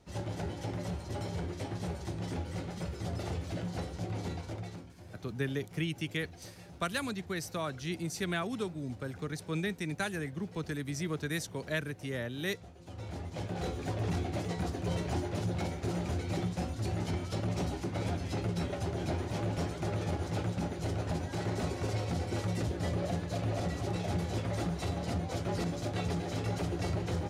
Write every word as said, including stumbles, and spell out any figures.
Delle critiche. Parliamo di questo oggi insieme a Udo Gumpel, corrispondente in Italia del gruppo televisivo tedesco R T L.